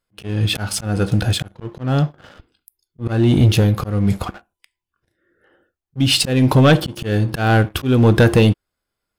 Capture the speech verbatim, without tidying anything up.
که شخصا ازتون تشکر کنم، ولی اینجا این کارو میکنم. بیشترین کمکی که در طول مدت این